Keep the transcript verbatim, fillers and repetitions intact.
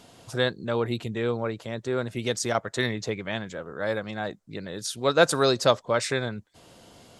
confident, know what he can do and what he can't do, and if he gets the opportunity to take advantage of it, right? I mean, I you know, it's well, that's a really tough question, and